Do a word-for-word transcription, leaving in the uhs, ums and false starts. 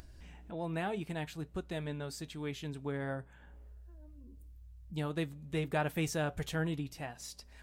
And well, now you can actually put them in those situations where, you know, they've they've got to face a paternity test,